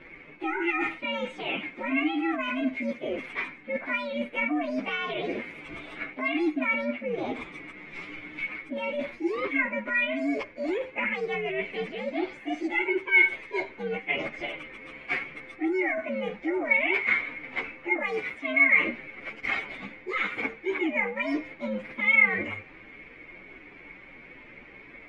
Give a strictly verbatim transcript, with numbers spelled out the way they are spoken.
Gorilla Spacer, one hundred eleven pieces. Requires double A batteries. Bar is not included. Notice here how the bar is behind the refrigerator, so she doesn't have to fit in the furniture. When you open the door, the lights turn on. Yes, this is a light and sound